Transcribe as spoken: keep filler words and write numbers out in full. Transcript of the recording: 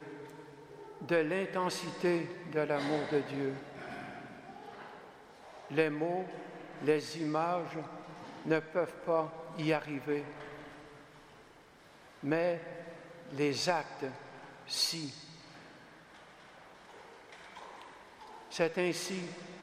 de l'intensité de l'amour de Dieu. Les mots, les images ne peuvent pas y arriver, mais les actes, si. C'est ainsi